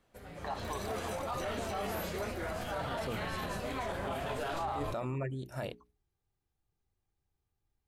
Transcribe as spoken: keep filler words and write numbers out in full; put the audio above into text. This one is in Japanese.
そうですね。えっと、あんまり、はい。